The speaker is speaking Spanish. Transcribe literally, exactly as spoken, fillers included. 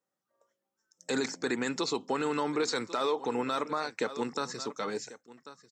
El experimento supone un hombre sentado con un arma que apunta hacia su cabeza.